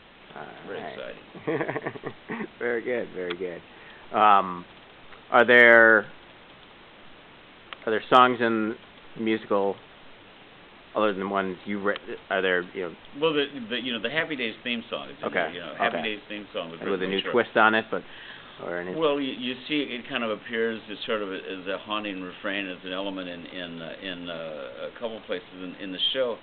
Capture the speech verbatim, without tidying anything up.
Very right. exciting. Very good, very good. Um, are there are there songs in the musical other than the ones you've written? Are there, you know? Well, the, the you know the Happy Days theme song is okay. The, you know, Happy okay. Days theme song was with a new sure. twist on it, but or anything. Well, you, you see, it kind of appears as sort of a, as a haunting refrain, as an element in in uh, in uh, a couple places in, in the show.